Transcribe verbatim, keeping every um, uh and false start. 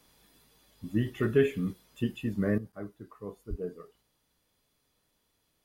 The tradition teaches men how to cross the desert.